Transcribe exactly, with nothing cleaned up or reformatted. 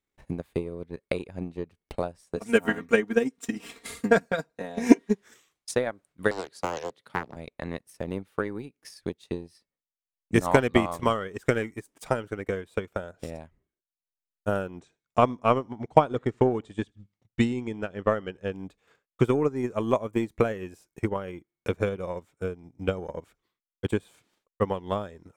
in the field, eight hundred plus. This I've never time. even played with eighty. Yeah. So yeah, I'm really excited. Can't wait, and it's only in three weeks, which is. It's going to be tomorrow. It's going to. It's the time's going to go so fast. Yeah. And I'm I'm I'm quite looking forward to just being in that environment, and because all of these, a lot of these players who I have heard of and know of, are just from online.